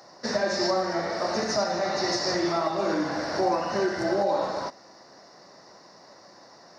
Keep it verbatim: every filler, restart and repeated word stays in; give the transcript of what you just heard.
Those who are wearing, I did say H S B Marlou or a Cooper Ward.